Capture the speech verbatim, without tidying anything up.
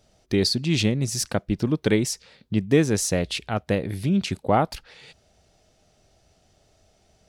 texto de Gênesis, capítulo três, de dezessete até vinte e quatro.